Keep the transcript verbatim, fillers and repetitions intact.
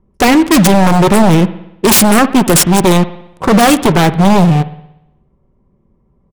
قائم کے جن مندروں میں اس نوع کی تصویریں کھدائی کے بعد ہوئی ہیں